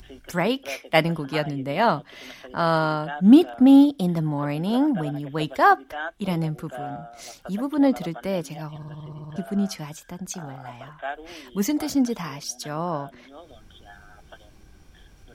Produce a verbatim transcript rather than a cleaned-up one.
Break라는 곡이었는데요. 어, Meet me in the morning when you wake up 이라는 부분. 이 부분을 들을 때 제가 어, 기분이 좋아지던지 몰라요. 무슨 뜻인지 다 아시죠?